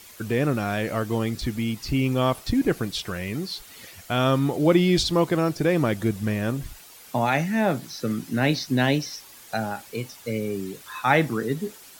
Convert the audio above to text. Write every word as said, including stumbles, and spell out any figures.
Dan and I are going to be teeing off two different strains. Um, what are you smoking on today, my good man? Oh, I have some nice, nice. Uh, it's a hybrid